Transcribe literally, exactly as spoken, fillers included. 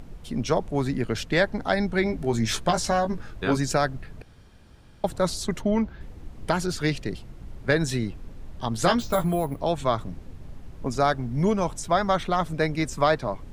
einen Job, wo sie ihre Stärken einbringen, wo sie Spaß haben, ja. wo sie sagen, auf das zu tun, das ist richtig. Wenn sie am Samstagmorgen aufwachen und sagen, nur noch zweimal schlafen, dann geht's weiter.